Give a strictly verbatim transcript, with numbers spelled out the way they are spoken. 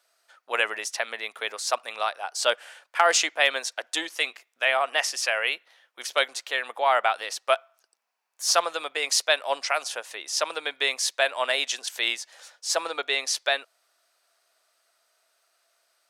whatever it is, ten million quid or something like that. So parachute payments, I do think they are necessary. We've spoken to Kieran Maguire about this, but some of them are being spent on transfer fees. Some of them are being spent on agents' fees. Some of them are being spent